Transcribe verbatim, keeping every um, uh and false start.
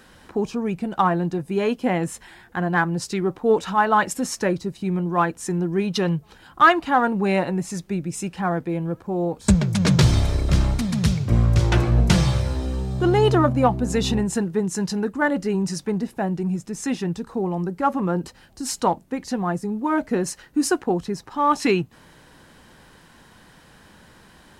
Puerto Rican island of Vieques, and an Amnesty report highlights the state of human rights in the region. I'm Karen Weir and this is B B C Caribbean Report. The leader of the opposition in Saint Vincent and the Grenadines has been defending his decision to call on the government to stop victimising workers who support his party.